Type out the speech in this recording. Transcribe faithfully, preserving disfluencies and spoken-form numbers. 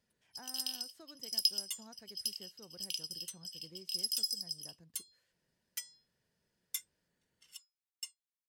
아 수업은 제가 또 정확하게 두 시에 수업을 하죠. 그리고 정확하게 네 시에 수업 끝납니다. 단 두